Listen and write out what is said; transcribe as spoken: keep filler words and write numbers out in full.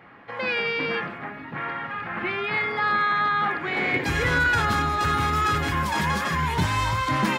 Be in love with you.